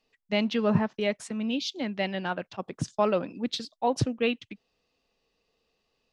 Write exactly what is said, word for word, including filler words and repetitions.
Then you will have the examination and then another topics following, which is also great because